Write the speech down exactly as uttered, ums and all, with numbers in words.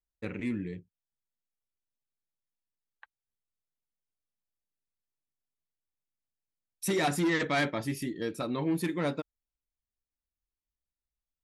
Terrible. Sí, así, epa, epa, sí, sí. O sea, no es un circo.